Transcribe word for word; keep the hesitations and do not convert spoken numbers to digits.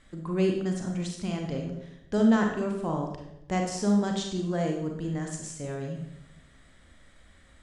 a great misunderstanding, though not your fault, that so much delay would be necessary.